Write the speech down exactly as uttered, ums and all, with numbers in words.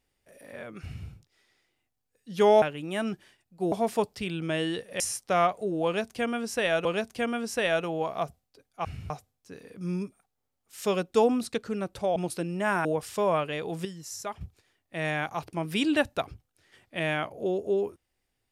eh, jag går, har fått till mig nästa året kan man väl säga, året kan man väl säga då att, att, att för att de ska kunna ta måste nära före och visa eh, att man vill detta. Eh, och, och